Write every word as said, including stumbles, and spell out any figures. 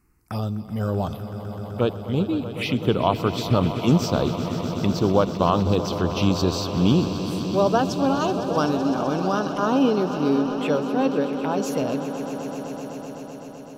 on marijuana. But maybe she could offer some insight into what bong hits for Jesus mean. Well, that's what I wanted to know. And when I interviewed Joe Frederick, I said,